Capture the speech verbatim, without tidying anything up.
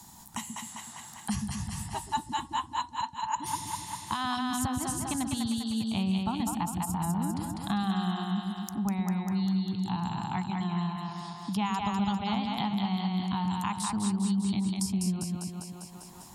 um, so this is going to be a bonus episode um, where we uh, are going to gab a little bit and then uh, actually lead into